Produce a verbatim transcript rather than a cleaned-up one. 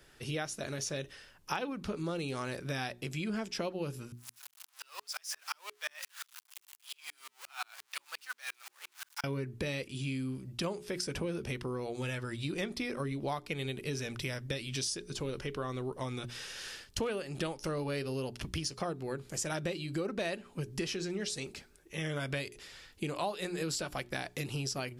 He asked that, and I said, I would put money on it that if you have trouble with those, I said, I would bet you uh, don't make your bed in the morning. I would bet you don't fix the toilet paper roll whenever you empty it or you walk in and it is empty. I bet you just sit the toilet paper on the on the toilet and don't throw away the little piece of cardboard. I said, I bet you go to bed with dishes in your sink. And I bet, you know, all, and it was stuff like that. And he's like,